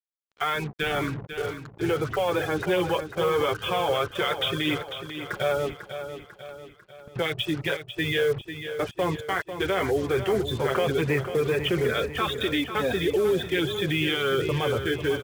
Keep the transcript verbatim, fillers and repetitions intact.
And, um, you know, the Father has no whatsoever power to actually, um, to actually get the, uh, the sons back to them, or their daughters back to them. Custody for their children. Uh, custody, custody yeah. always goes to the, uh, the mother. To, to,